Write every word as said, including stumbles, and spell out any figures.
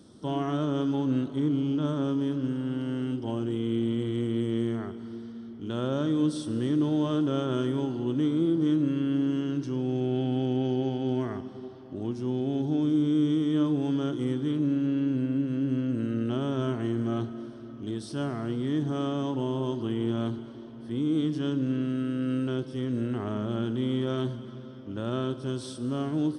طعام إلا من ضريع لا يسمن ولا يغني من جوع وجوه يومئذ ناعمة لسعيها راضية في جنة عالية لا تسمع